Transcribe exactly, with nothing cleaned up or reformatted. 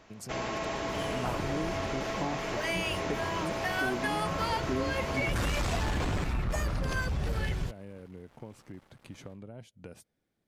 Conscript Kis András, de